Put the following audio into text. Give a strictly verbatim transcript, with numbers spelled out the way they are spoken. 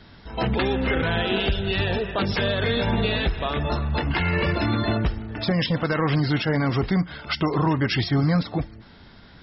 Україні пасеред неба. Сённяшняе падарожжа незвычайна ўжо тым, што, робячыся ў Менску,